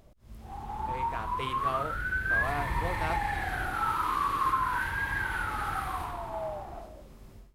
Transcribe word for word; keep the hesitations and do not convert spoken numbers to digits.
ไปกราบตีนเขาบอกว่าพวกครับ